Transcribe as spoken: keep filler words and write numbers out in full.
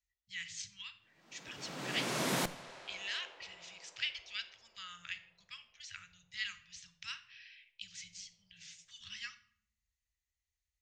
il y a six mois, je suis partie en Paris. Et là, j'avais fait exprès, tu vois, de prendre un, avec mon copain en plus un hôtel un peu sympa. Et on s'est dit, on ne fout rien